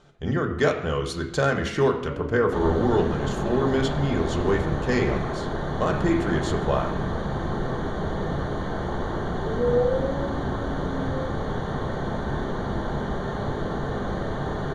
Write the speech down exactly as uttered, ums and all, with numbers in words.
And your gut knows that time is short to prepare for a world that is four missed meals away from chaos. My Patriot Supply.